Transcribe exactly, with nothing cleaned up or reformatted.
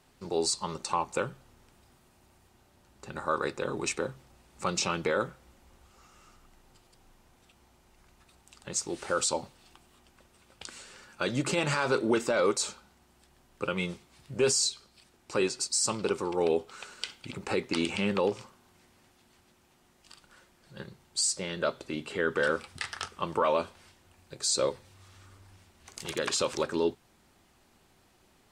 symbols on the top there. Tender heart right there, wish bear. Funshine bear. Nice little parasol. Uh, you can have it without, but I mean, this plays some bit of a role. You can peg the handle and stand up the Care Bear umbrella, like so. You got yourself like a little